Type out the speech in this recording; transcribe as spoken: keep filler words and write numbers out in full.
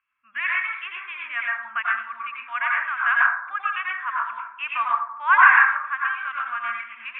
British east India company কর্তৃক পরাধীনতা, উপনিবেশ স্থাপন এবং পর আরব স্থানীয় জনগণের থেকে